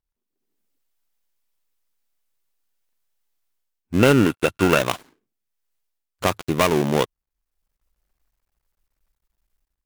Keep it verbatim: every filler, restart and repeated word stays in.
Mennyt ja tuleva. Kaksi valuu muotoa.